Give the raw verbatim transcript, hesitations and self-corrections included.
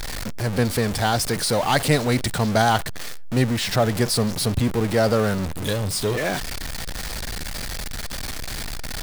have been fantastic. So I can't wait to come back. Maybe we should try to get some some people together and yeah, let's do it. Yeah.